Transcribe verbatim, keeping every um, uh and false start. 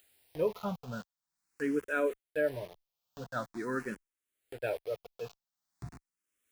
No compliment, free without ceremony, without the organ, without repetition.